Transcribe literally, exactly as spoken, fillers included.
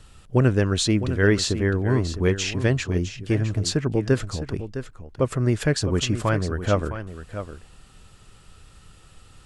One of them received a very severe wound, which eventually gave him considerable difficulty, but from the effects of which he finally recovered.